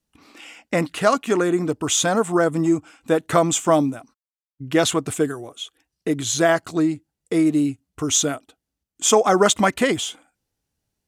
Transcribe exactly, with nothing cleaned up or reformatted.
and calculating the percent of revenue that comes from them. Guess what the figure was? Exactly eighty percent. So I rest my case.